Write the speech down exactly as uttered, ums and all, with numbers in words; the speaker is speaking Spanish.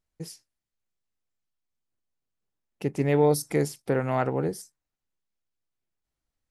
Es que tiene bosques, pero no árboles.